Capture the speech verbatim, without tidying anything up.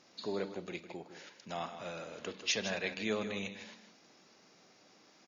republiku, na dotčené regiony.